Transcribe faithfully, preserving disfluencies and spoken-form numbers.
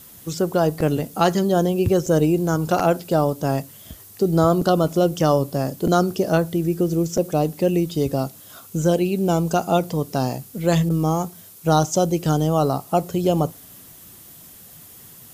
और सब्सक्राइब कर लें। आज हम जानेंगे कि ज़रीर नाम का अर्थ क्या होता है, तो नाम का मतलब क्या होता है। तो नाम के अर्थ टीवी को ज़रूर सब्सक्राइब कर लीजिएगा। ज़रीर नाम का अर्थ होता है रहनुमा, रास्ता दिखाने वाला। अर्थ या मत